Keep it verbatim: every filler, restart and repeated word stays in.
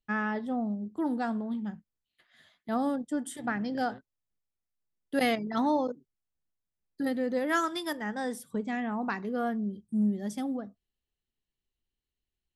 啊这种各种各样的东西嘛，然后就去把那个对，然后对对对，让那个男的回家，然后把这个女女的先吻。